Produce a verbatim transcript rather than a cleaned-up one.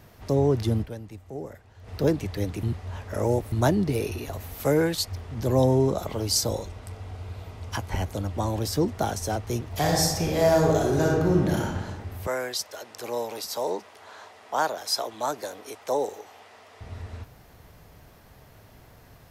to June twenty-fourth, twenty twenty, Monday, first draw result. At heto na pang resulta sa ating S T L Laguna first draw result para sa umagang ito.